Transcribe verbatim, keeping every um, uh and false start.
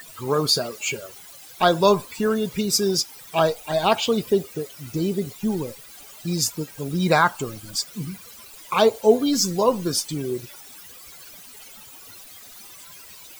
gross-out show. I love period pieces. I, I actually think that David Hewlett, he's the, the lead actor in this. Mm-hmm. I always love this dude.